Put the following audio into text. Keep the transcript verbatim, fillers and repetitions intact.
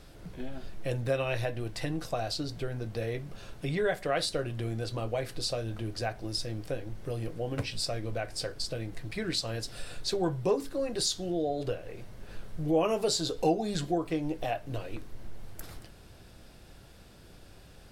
Yeah. And then I had to attend classes during the day. A year after I started doing this, my wife decided to do exactly the same thing. Brilliant woman. She decided to go back and start studying computer science. So we're both going to school all day. One of us is always working at night.